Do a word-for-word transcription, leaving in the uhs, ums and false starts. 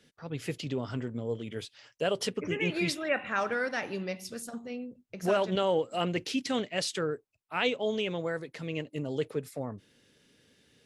probably fifty to one hundred milliliters. That'll typically Isn't it increase. Usually a powder that you mix with something? Exogenous? Well, no, um, the ketone ester, I only am aware of it coming in, in a liquid form.